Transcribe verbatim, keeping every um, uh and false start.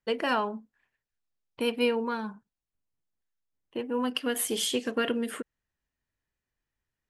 Legal. Teve uma, teve uma que eu assisti que agora eu me fui.